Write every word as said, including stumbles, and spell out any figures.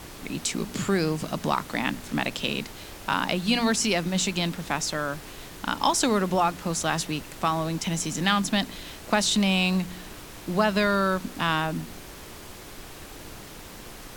to approve a block grant for Medicaid. Uh, a University of Michigan professor uh, also wrote a blog post last week following Tennessee's announcement, questioning whether um,